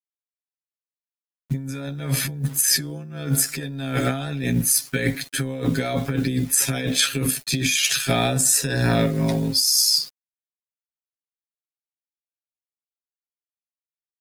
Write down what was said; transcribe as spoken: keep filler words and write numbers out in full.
In seiner Funktion als Generalinspektor gab er die Zeitschrift Die Straße heraus.